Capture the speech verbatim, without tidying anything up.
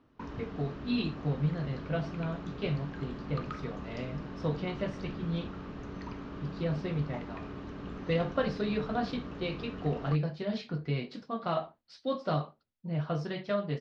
結構いいこうみんなでプラスな意見持って生きてるんですよね。そう建設的に生きやすいみたいな。でやっぱりそういう話って結構ありがちらしくて、ちょっとなんかスポーツとはね外れちゃうんです